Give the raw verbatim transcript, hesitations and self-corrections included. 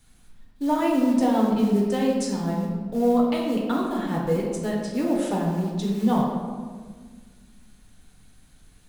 Lying down in the daytime or any other habit that your family do not.